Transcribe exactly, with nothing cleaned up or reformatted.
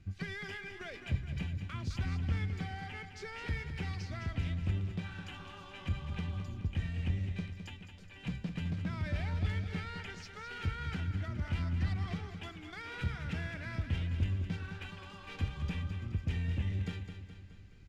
feeling great. I'll stop and meditate, 'cause I'm thinking about all day. Now every night is fine, 'cause I've got an open mind, and I'm thinking about all day.